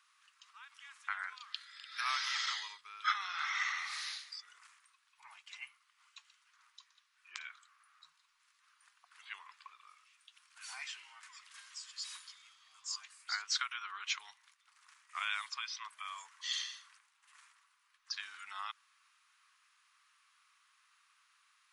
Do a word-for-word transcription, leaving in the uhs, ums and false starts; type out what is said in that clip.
Alright. Dog even a little bit. What am I, gay? Yeah. If you want to play that. I actually want a few minutes. Just give me one second. Alright, let's go do the ritual. Alright, I'm placing the belt. Do not.